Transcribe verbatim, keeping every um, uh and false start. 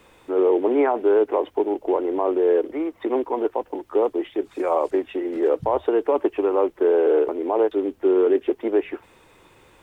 În România de transportul cu animale vii, ținând cont de faptul că, cu excepția speciei pasăre, toate celelalte animale sunt receptive și